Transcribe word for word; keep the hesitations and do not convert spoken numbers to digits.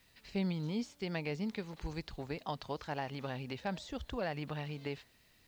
féministes, des magazines que vous pouvez trouver entre autres à la Librairie des Femmes, surtout à la Librairie des